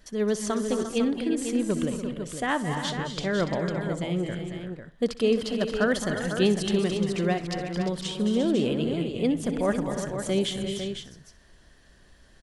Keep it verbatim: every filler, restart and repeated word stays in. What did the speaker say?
There was something inconceivably savage and terrible in his anger that gave to the person against whom it was directed the most humiliating and insupportable sensations.